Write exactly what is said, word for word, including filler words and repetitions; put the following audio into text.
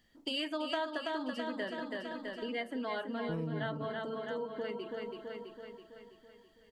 तेज होता तब तो मुझे भी डर लगता, लेकिन ऐसे नॉर्मल थोड़ा बहुत तो कोई दिक्कत।